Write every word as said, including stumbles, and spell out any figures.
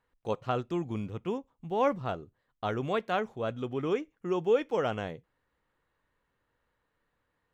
কঁঠালটোৰ গোন্ধটো বৰ ভাল আৰু মই তাৰ সোৱাদ ল'বলৈ ৰ'বই পৰা নাই